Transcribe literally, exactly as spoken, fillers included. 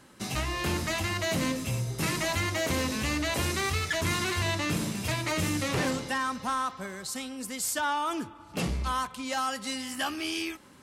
Piltdown Popper sings this song. Archaeologists dummy